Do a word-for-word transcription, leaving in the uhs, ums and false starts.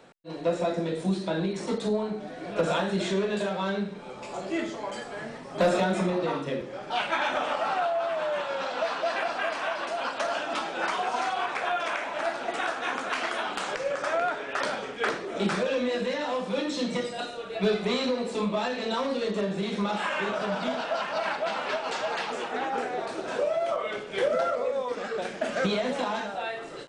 Das hatte mit Fußball nichts zu tun. Das einzig Schöne daran, das Ganze mitnehmen, Tim. Ich würde mir sehr auch wünschen, Tim, dass du die Bewegung zum Ball genauso intensiv machst wie zum Team. Die erste Halbzeit